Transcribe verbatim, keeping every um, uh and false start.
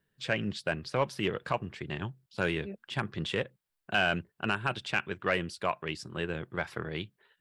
changed then? So obviously you're at Coventry now, so you're yeah. Championship. Um, and I had a chat with Graham Scott recently, the referee,